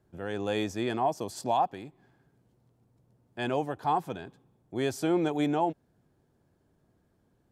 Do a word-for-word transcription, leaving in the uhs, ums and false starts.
very lazy and also sloppy and overconfident. We assume that we know